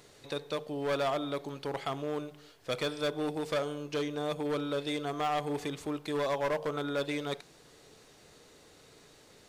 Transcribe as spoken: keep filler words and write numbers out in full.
تتقوا ولعلكم ترحمون فكذبوه فأنجيناه والذين معه في الفلك وأغرقنا الذين